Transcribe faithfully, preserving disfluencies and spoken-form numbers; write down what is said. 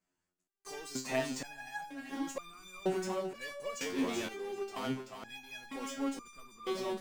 Closes ten, ten and a half. Used by nine in overtime. And they push. Indiana overtime. And Indiana, of course, works with the cover, but doesn't